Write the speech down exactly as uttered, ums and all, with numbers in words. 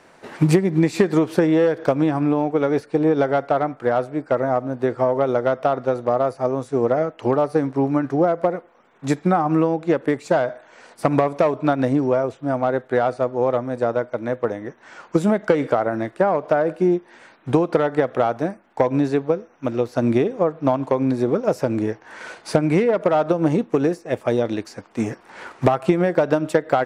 जी निश्चित रूप से ये कमी हम लोगों को लगे, इसके लिए लगातार हम प्रयास भी कर रहे हैं। आपने देखा होगा लगातार दस बारह सालों से हो रहा है, थोड़ा सा इम्प्रूवमेंट हुआ है पर जितना हम लोगों की अपेक्षा है संभवतः उतना नहीं हुआ है। उसमें हमारे प्रयास अब और हमें ज़्यादा करने पड़ेंगे। उसमें कई कारण हैं। क्या होता है कि दो तरह के अपराध हैं, कॉग्निजेबल मतलब संज्ञेय और नॉन कॉग्निजेबल असंज्ञेय। संज्ञेय अपराधों में ही पुलिस एफ आई आर लिख सकती है, बाकी में कदम चेक काट